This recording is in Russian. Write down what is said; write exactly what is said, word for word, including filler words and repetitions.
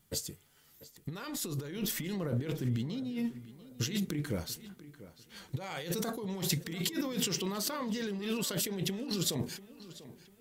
Нам создают фильм Роберто Бенини «Жизнь прекрасна». Да, это такой мостик перекидывается, что на самом деле наряду со всем этим ужасом